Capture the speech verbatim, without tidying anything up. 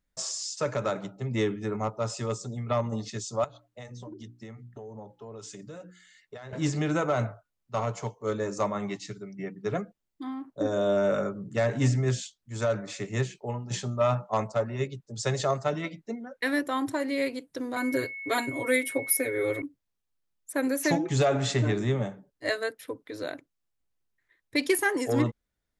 Sivas'a kadar gittim diyebilirim. Hatta Sivas'ın İmranlı ilçesi var. En son gittiğim doğu nokta orasıydı. Yani İzmir'de ben daha çok böyle zaman geçirdim diyebilirim. Hı. Ee, Yani İzmir güzel bir şehir. Onun dışında Antalya'ya gittim. Sen hiç Antalya'ya gittin mi? Evet, Antalya'ya gittim ben de. Ben orayı çok seviyorum. Sen de Çok seviyor güzel bir şehir musun? değil mi? Evet, çok güzel. Peki sen İzmir'e O